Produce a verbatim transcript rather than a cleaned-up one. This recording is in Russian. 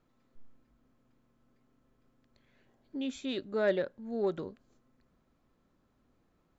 неси галя воду